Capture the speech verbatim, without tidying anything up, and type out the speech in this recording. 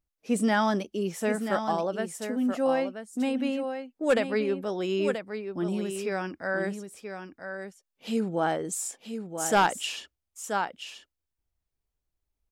He's now in the ether for all of us to enjoy, maybe, whatever you believe. Whatever you when he was here on earth. When he was here on earth. He was. He was. Such. Such.